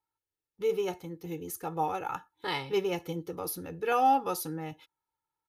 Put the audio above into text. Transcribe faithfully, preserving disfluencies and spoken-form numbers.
Vi vet inte hur vi ska vara. Nej. Vi vet inte vad som är bra, vad som är